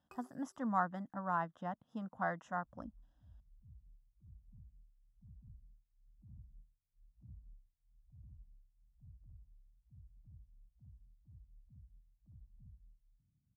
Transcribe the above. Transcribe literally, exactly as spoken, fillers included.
"Hasn't Mister Marvin arrived yet?" he inquired sharply.